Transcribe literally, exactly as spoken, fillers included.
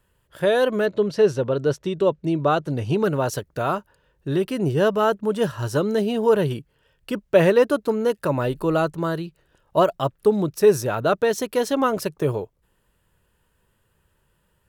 खैर मैं तुमसे ज़बरदस्ती तो अपनी बात नहीं मनवा सकता, लेकिन यह बात मुझे हज़म नहीं हो रही कि पहले तो तुमने कमाई को लात मारी और अब तुम मुझसे ज़्यादा पैसे कैसे माँग सकते हो।